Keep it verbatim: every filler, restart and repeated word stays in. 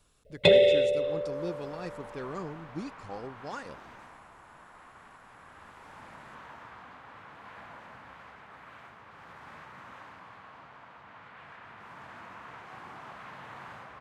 The creatures that want to live a life of their own, we call wild.